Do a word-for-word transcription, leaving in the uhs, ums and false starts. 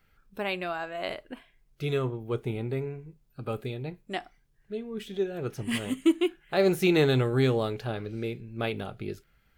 but I know of it. Do you know what the ending, about the ending? No. Maybe we should do that at some point. I haven't seen it in a real long time. It may, might not be as